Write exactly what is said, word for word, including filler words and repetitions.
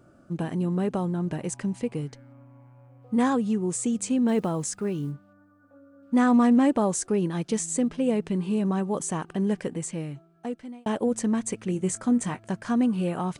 and your mobile number is configured. Now you will see two mobile screen. Now my mobile screen, I just simply open here my WhatsApp and look at this here. Open it. I automatically this contact are coming here after